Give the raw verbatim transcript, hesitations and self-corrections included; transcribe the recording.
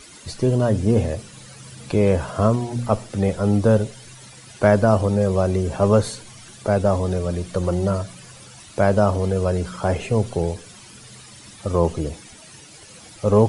इस्तिग़ना ये है कि हम अपने अंदर पैदा होने वाली हवस, पैदा होने वाली तमन्ना, पैदा होने वाली ख्वाहिशों को रोक लें। रोक